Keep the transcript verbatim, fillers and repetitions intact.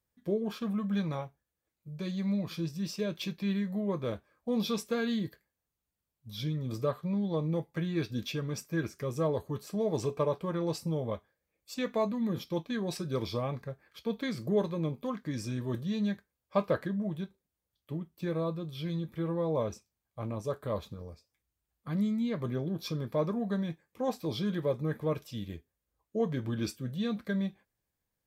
по уши влюблена. Да ему шестьдесят четыре года, он же старик. Джинни вздохнула, но прежде чем Эстель сказала хоть слово, затараторила снова. Все подумают, что ты его содержанка, что ты с Гордоном только из-за его денег, а так и будет. Тут тирада Джинни прервалась, она закашлялась. Они не были лучшими подругами, просто жили в одной квартире. Обе были студентками,